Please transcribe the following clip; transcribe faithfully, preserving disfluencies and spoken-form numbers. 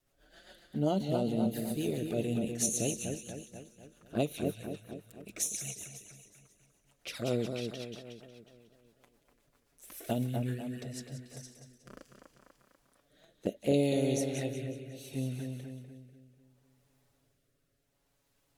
Not held in fear, but in excitement. I feel excited, charged, thunder in the distance. The air is heavy, humid.